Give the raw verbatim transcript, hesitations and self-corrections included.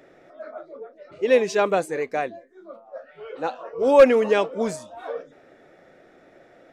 Ile ni shamba ya serikali. Na huo ni unyakuzi.